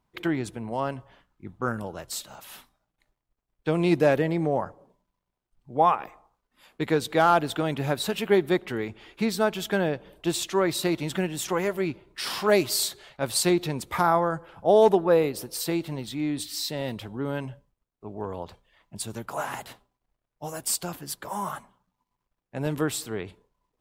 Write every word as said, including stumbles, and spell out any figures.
victory has been won, you burn all that stuff. Don't need that anymore. Why? Because God is going to have such a great victory, He's not just going to destroy Satan, He's going to destroy every trace of Satan's power, all the ways that Satan has used sin to ruin the world. And so they're glad. All that stuff is gone. And then verse three,